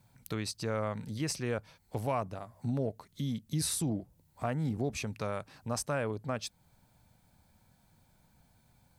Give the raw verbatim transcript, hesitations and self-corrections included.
То есть если ВАДА, МОК и ИСУ, они, в общем-то, настаивают на